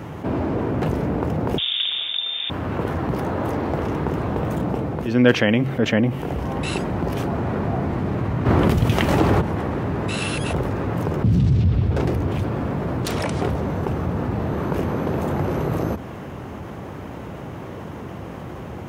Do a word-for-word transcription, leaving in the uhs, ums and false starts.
He's in their training. They're training.